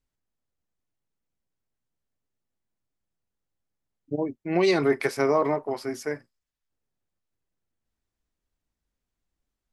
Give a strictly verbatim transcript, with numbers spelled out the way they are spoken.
Muy, muy enriquecedor, ¿no? Como se dice.